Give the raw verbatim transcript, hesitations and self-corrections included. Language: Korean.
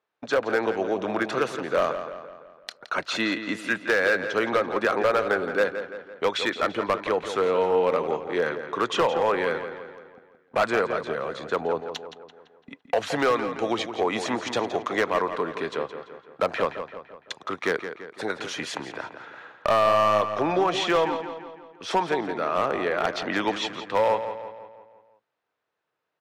문자 보낸 거 보고 눈물이 터졌습니다. 같이 있을 땐 저 인간 어디 안 가나 그랬는데 역시 남편밖에 없어요 라고. 예, 그렇죠. 예, 맞아요 맞아요. 진짜 뭐 없으면 보고 싶고 있으면 귀찮고, 그게 바로 또 이렇게 저 남편, 그렇게 생각될 수 있습니다. 아, 공무원 시험 수험생입니다. 예, 아침 일곱 시부터